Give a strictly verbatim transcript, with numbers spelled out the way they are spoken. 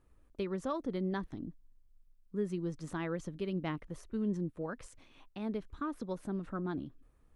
They resulted in nothing. Lizzie was desirous of getting back the spoons and forks, and if possible some of her money.